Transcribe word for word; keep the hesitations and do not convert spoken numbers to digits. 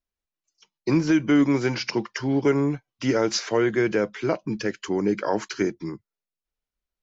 Inselbögen sind Strukturen, die als Folge der Plattentektonik auftreten.